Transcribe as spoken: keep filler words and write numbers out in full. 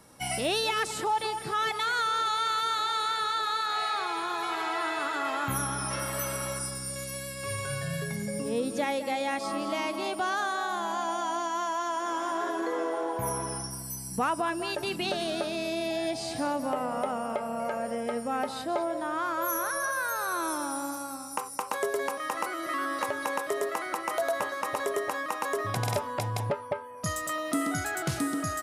এই আসর খানা এই জায়গায় আসিলে গেবা বাবা মিটবে সবার বাসনা